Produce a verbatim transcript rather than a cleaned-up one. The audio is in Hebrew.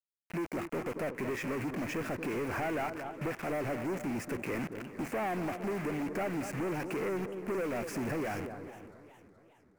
לחתוך אותה כדי שלא יתמשך הכאב הלאה בחלל הגוף ולהסתכן, ופעם מחליט ומוטב לסבול הכאב ולא להפסיד היד.